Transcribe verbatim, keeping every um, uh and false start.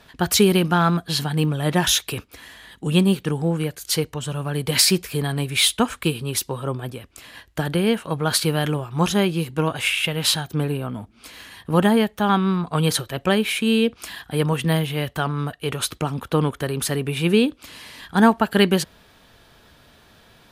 Patří rybám zvaným ledařky. U jiných druhů vědci pozorovali desítky, na nejvýš stovky hnízd pohromadě. Tady v oblasti Verlova moře jich bylo až šedesát milionů. Voda je tam o něco teplejší a je možné, že je tam i dost planktonu, kterým se ryby živí. A naopak ryby